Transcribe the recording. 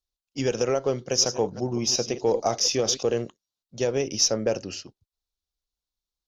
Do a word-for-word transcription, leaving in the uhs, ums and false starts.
Iberdrolako enpresako buru izateko akzio askoren jabe izan behar duzu.